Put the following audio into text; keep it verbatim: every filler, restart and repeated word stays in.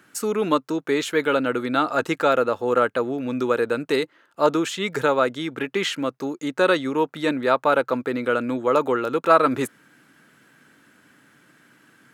ಮೈಸೂರು ಮತ್ತು ಪೇಶ್ವೆಗಳ ನಡುವಿನ ಅಧಿಕಾರದ ಹೋರಾಟವು ಮುಂದುವರೆದಂತೆ, ಅದು ಶೀಘ್ರವಾಗಿ ಬ್ರಿಟಿಷ್ ಮತ್ತು ಇತರ ಯುರೋಪಿಯನ್ ವ್ಯಾಪಾರ ಕಂಪನಿಗಳನ್ನು ಒಳಗೊಳ್ಳಲು ಪ್ರಾರಂಭಿಸಿತು.